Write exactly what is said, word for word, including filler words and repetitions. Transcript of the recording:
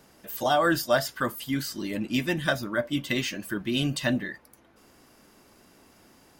It flowers less profusely and even has a reputation for being tender.